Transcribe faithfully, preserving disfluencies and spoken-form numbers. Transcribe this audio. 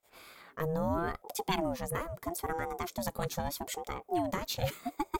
Но теперь мы уже знаем к концу романа, да, что закончилось, в общем-то, неудачей.